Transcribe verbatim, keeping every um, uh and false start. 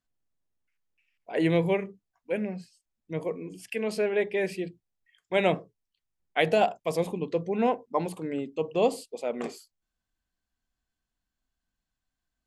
Ay, yo mejor, bueno, mejor, es que no sabré qué decir. Bueno, ahorita pasamos con tu top uno, vamos con mi top dos, o sea, mis